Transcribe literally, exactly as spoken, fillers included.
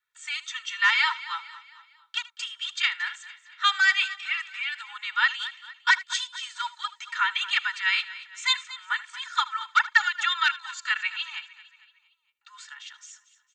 سے جھنجھلایا ہوا کہ ٹی وی چینلز ہمارے ارد گرد ہونے والی اچھی چیزوں کو دکھانے کے بجائے صرف منفی خبروں پر توجہ مرکوز کر رہے ہیں. دوسرا شخص: